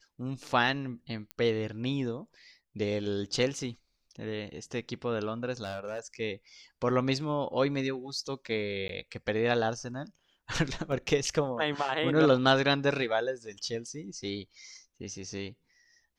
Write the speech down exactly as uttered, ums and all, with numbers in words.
un fan empedernido del Chelsea, de este equipo de Londres. La verdad es que por lo mismo hoy me dio gusto que, que perdiera el Arsenal, porque es como Me uno de imagino. los más grandes rivales del Chelsea. Sí, sí, sí, sí.